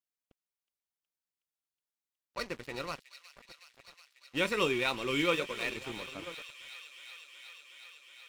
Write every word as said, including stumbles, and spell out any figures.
Cuénteme, señor Bar. Ya se lo diveamos, lo vivo yo con él, soy mortal.